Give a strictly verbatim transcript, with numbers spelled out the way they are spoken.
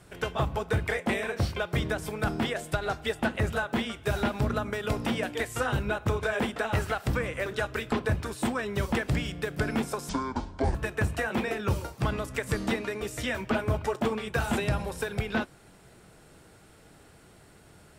Va a poder creer, la vida es una fiesta, la fiesta es la vida, el amor la melodía que sana toda herida, es la fe, el abrigo de tu sueño que pide permiso ser parte de este anhelo, manos que se tienden y siembran oportunidad, seamos el milagro.